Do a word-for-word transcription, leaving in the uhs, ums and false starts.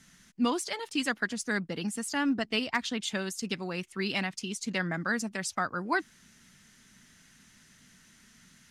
Most N F Ts are purchased through a bidding system, but they actually chose to give away three N F Ts to their members of their Smart Reward.